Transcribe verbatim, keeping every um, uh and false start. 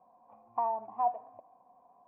um, habit